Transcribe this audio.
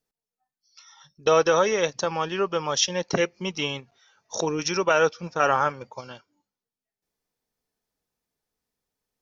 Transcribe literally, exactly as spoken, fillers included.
دادههای احتمالی رو به ماشین طب میدین، خروجی رو براتون فراهم میکنه.